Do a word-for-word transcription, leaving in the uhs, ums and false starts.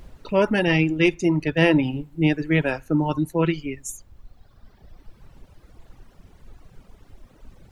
Claude Monet lived in Giverny, near the river, for more than forty years.